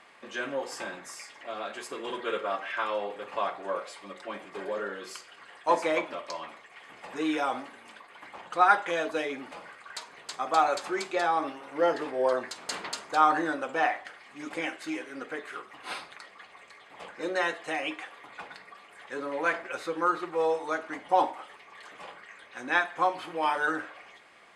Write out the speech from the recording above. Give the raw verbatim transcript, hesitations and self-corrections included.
In a general sense, uh, just a little bit about how the clock works from the point that the water is, is okay. pumped up on. The um, clock has a about a three gallon reservoir down here in the back. You can't see it in the picture. In that tank is an elect a submersible electric pump, and that pumps water